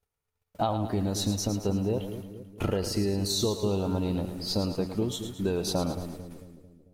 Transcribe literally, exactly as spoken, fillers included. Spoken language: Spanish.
Aunque nació en Santander, reside en Soto de la Marina, Santa Cruz de Bezana.